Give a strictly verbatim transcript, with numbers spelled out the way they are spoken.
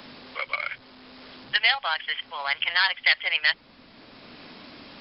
Bye-bye. The mailbox is full and cannot accept any messages.